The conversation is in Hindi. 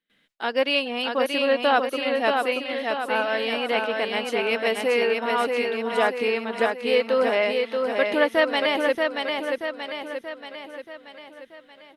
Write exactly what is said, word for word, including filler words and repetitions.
अगर ये यहीं पॉसिबल है तो आपको मेरे हिसाब से आ, यहीं रह के करना चाहिए। वैसे वहाँ उतनी दूर जाके मतलब ये तो है, बट थोड़ा सा मैंने ऐसे मैंने ऐसे मैंने ऐसे मैंने ऐसे मैंने